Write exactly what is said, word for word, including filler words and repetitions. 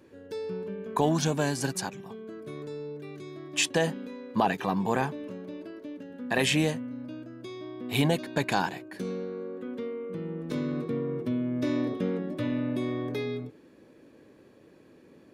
Kouřové zrcadlo. Čte Marek Lambora. Režie Hynek Pekárek.